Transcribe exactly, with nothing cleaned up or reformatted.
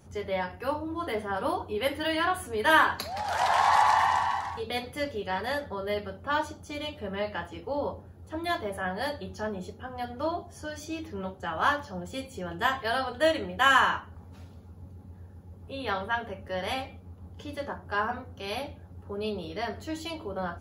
국제대학교 홍보대사로 이벤트를 열었습니다. 이벤트 기간은 오늘부터 십칠일 금요일까지고 참여 대상은 이천이십 학년도 수시 등록자와 정시 지원자 여러분들입니다. 이 영상 댓글에 퀴즈 답과 함께 본인 이름, 출신 고등학교,